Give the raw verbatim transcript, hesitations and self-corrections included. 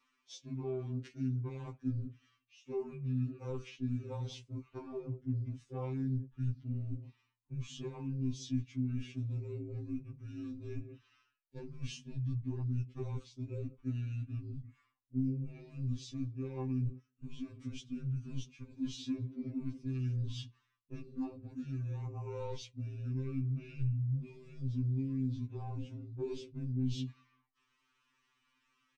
Stallone came back and started to actually ask for help and to find people who sat in the situation that I wanted to be in, that understood the dummy tax that I paid and were willing to sit down. And it was interesting because two of the simpler things that nobody had ever asked me, and I had made millions and millions of dollars of investment, was